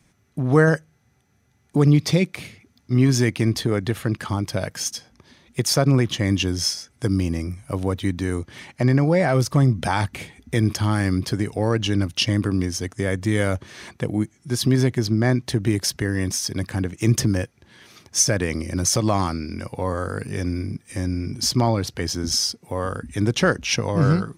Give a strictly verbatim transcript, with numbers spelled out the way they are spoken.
where when you take music into a different context, it suddenly changes the meaning of what you do. And in a way, I was going back in time to the origin of chamber music, the idea that we, this music is meant to be experienced in a kind of intimate setting, in a salon or in in smaller spaces or in the church or mm-hmm.